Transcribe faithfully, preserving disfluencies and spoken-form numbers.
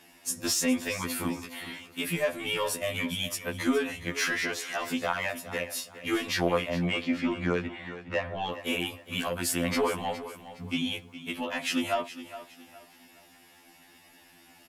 It's the same thing with food. If you have meals and you eat a good, nutritious, healthy diet that you enjoy and make you feel good, that will A, be obviously enjoyable, B, it will actually help